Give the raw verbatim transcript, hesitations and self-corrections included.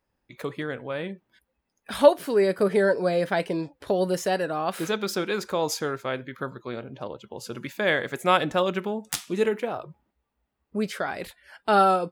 coherent way. Hopefully a coherent way if I can pull this edit off. This episode is called Certified to be Perfectly Unintelligible. So to be fair, if it's not intelligible, we did our job. We tried. Uh,